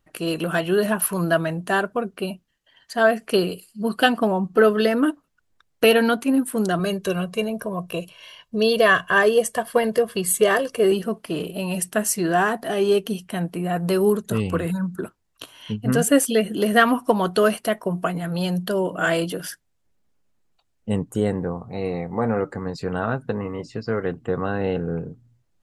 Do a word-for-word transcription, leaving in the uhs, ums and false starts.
que los ayudes a fundamentar porque sabes que buscan como un problema, pero no tienen fundamento, no tienen como que, mira, hay esta fuente oficial que dijo que en esta ciudad hay X cantidad de hurtos, por Sí. ejemplo. Ujú. Entonces les, les damos como todo este acompañamiento a ellos. Entiendo. Eh, bueno, lo que mencionabas al inicio sobre el tema del,